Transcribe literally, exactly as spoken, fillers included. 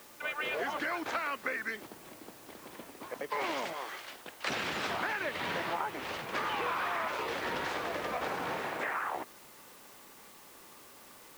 It's go time, baby! Medic!